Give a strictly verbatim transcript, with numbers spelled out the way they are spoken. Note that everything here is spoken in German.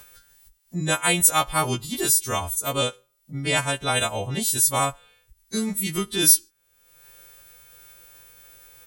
eine eins A Parodie des Drafts, aber mehr halt leider auch nicht. Es war, irgendwie wirkte es